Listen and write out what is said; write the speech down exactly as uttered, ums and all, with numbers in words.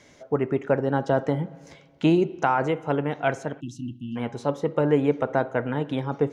वो रिपीट कर देना चाहते हैं कि ताज़े फल में अड़सठ परसेंट पानी है। तो सबसे पहले ये पता करना है कि यहाँ पे